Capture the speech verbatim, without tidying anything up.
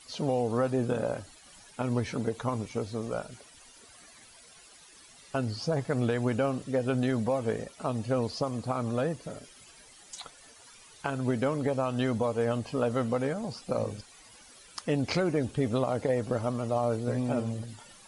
It's already there, and we should be conscious of that. And secondly, we don't get a new body until sometime later. And we don't get our new body until everybody else does, including people like Abraham and Isaac mm. and